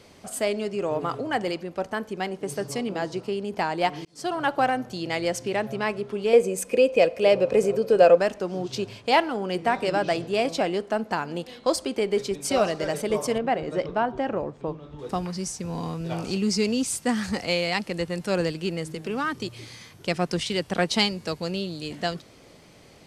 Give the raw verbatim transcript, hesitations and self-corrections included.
Il Segno di Roma, una delle più importanti manifestazioni magiche in Italia. Sono una quarantina gli aspiranti maghi pugliesi iscritti al club presieduto da Roberto Muci e hanno un'età che va dai dieci agli ottanta anni. Ospite d'eccezione della selezione barese Walter Rolfo. Famosissimo illusionista e anche detentore del Guinness dei primati, che ha fatto uscire trecento conigli da un